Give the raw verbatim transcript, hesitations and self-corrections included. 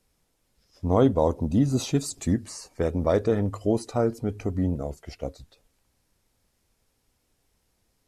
Neubauten dieses Schiffstyps werden weiterhin großteils mit Turbinen ausgestattet.